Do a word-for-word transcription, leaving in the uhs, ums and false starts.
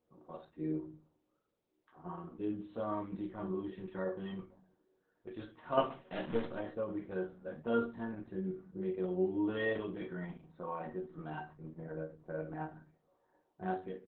plus two. Um, did some deconvolution sharpening, which is tough at this I S O because that does tend to make it a little bit grainy. So I did some masking here to, to mask, mask it.